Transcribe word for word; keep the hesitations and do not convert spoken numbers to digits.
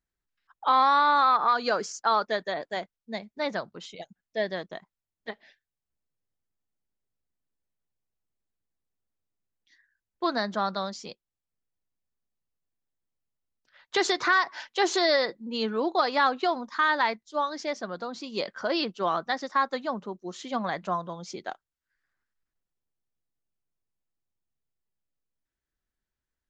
哦哦，有哦，对对对，那那种不需要。对对对对，不能装东西。就是它，就是你如果要用它来装些什么东西也可以装，但是它的用途不是用来装东西的。